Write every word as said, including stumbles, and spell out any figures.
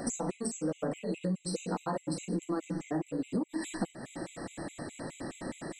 அப்படின்னு சொல்லப்பட்ட ஆரம்பிச்சு